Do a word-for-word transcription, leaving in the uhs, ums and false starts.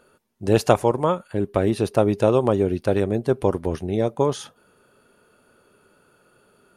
De esta forma, el país está habitado mayoritariamente por bosníacos.